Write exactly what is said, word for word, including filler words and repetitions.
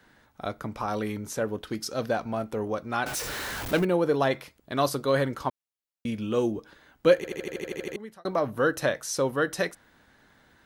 uh, compiling several tweaks of that month or whatnot. Let me know what they like, and also go ahead and comment below. But we're talking about Vertex. So Vertex